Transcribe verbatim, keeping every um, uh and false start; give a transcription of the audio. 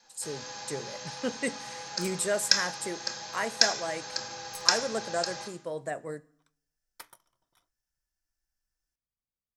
to do it. You just have to. I felt like I would look at other people that were